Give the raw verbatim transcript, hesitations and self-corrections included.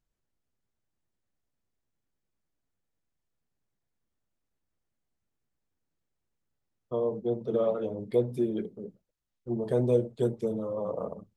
اه بجد، لا يعني بجد المكان ده بجد أنا